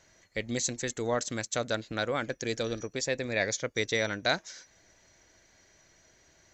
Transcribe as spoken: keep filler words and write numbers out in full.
Admission fees towards mess charge అంటున్నారు. అంటే three thousand rupees అయితే మీరు ఎక్స్ట్రా పే చేయాలంట.